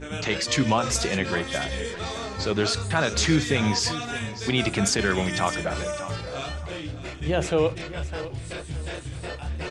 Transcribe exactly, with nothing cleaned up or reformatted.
It takes two months to integrate that. So there's kind of two things we need to consider when we talk about it. Yeah, so